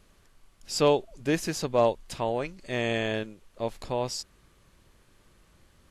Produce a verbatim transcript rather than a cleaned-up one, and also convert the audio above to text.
So this is about towing, and of course